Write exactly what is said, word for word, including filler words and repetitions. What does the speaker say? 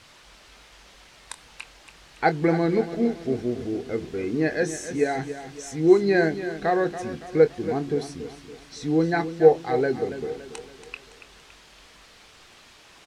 Agblemenuku vovovo eve nye esia siwo nye karoti kple tomatosi siwo nya kpɔ ale gbegbe.